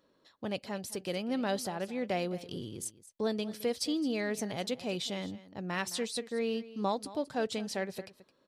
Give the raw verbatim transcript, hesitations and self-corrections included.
when it comes to getting the most out of your day with ease. Blending fifteen years in education, a master's degree, multiple coaching certifications,